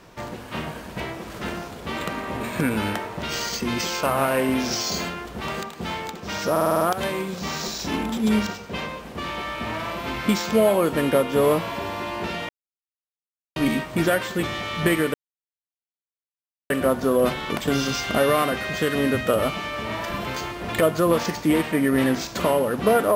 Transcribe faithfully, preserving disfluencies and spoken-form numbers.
Hmm. See size. Size. He's, he's smaller than Godzilla. He's actually bigger than Godzilla, which is ironic considering that the Godzilla sixty-eight figurine is taller. But